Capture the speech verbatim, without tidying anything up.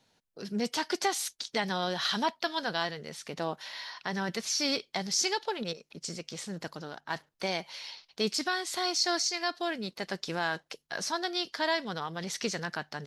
めちゃくちゃ好き、あの、ハマったものがあるんですけど、あの、私、あの、シンガポールに一時期住んだことがあって、で、一番最初シンガポールに行った時は、けそんなに辛いものあまり好きじゃなかったん